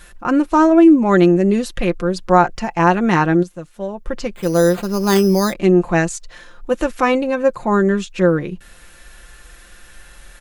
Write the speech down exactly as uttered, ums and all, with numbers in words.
On the following morning, the newspapers brought to Adam Adams the full particulars of the Langmore inquest, with the finding of the coroner's jury.